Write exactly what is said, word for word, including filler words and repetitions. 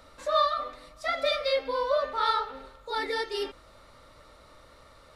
说向天地不怕，或者地。